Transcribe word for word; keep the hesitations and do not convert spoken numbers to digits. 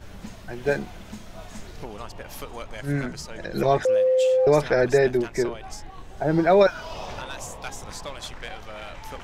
And then oh, nice bit of footwork there from Emerson. الوقت هداد وكده. أنا من أول. And that's that's an astonishing bit of uh, footwork.